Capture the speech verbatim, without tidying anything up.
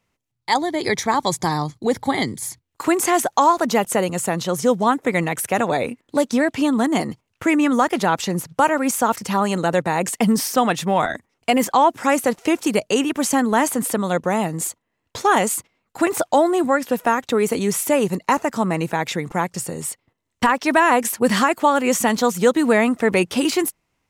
Elevate your travel style with Quince. Quince has all the jet-setting essentials you'll want for your next getaway, like European linen, premium luggage options, buttery soft Italian leather bags, and so much more. And is all priced at fifty to eighty percent less than similar brands. Plus, Quince only works with factories that use safe and ethical manufacturing practices. Pack your bags with high-quality essentials you'll be wearing for vacations